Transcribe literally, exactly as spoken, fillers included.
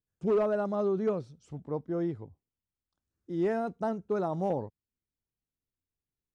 pudo haber amado Dios, su propio Hijo. Y era tanto el amor